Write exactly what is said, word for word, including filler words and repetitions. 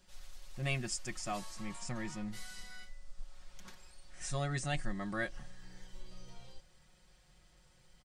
The name just sticks out to me for some reason. It's the only reason I can remember it.